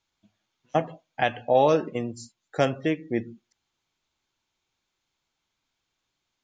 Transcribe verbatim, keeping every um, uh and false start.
not at all in conflict with